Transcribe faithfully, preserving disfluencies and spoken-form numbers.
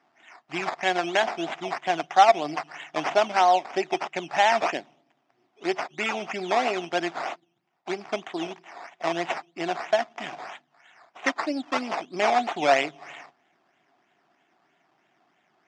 these kind of messes, these kind of problems, and somehow think it's compassion. It's being humane, but it's incomplete and it's ineffective. Fixing things man's way